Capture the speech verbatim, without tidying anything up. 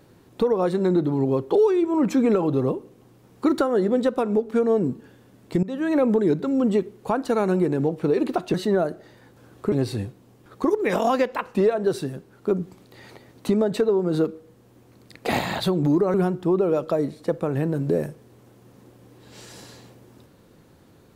돌아가셨는데도 불구하고 또 이분을 죽이려고 들어? 그렇다면 이번 재판 목표는 김대중이라는 분이 어떤 분인지 관찰하는 게 내 목표다. 이렇게 딱 저시냐 그렇게 했어요. 그리고 묘하게 딱 뒤에 앉았어요. 그 뒤만 쳐다보면서 계속 물을 한 두 달 가까이 재판을 했는데